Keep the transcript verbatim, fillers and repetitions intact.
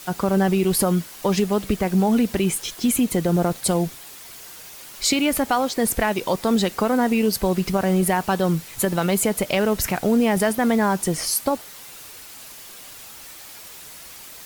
a koronavírusom. O život by tak mohli prísť tisíce domorodcov. Šíria sa falošné správy o tom, že koronavírus bol vytvorený Západom. Za dva mesiace Európska únia zaznamenala cez sto